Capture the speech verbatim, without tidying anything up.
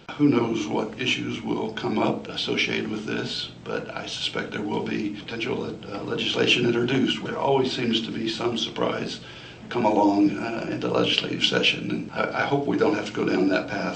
Who knows what issues will come up associated with this, but I suspect there will be potential uh, legislation introduced. There always seems to be some surprise come along uh, in the legislative session, and I, I hope we don't have to go down that path.